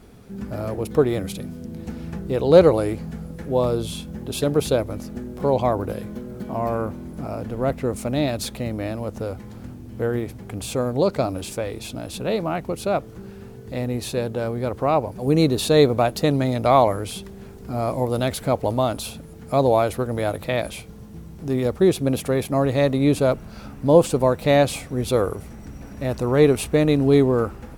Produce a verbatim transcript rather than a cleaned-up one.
uh, was pretty interesting. It literally was December seventh, Pearl Harbor Day. Our uh, director of finance came in with a very concerned look on his face. And I said, "Hey, Mike, what's up?" And he said, uh, "We got a problem. We need to save about ten million dollars uh, over the next couple of months. Otherwise, we're going to be out of cash." The uh, previous administration already had to use up most of our cash reserve. At the rate of spending we were